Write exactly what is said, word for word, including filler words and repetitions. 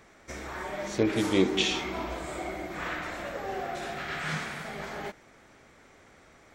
Simplesmente.